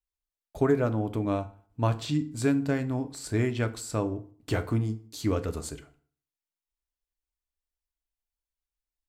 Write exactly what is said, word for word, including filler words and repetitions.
これらの音が街全体の静寂さを逆に際立たせる。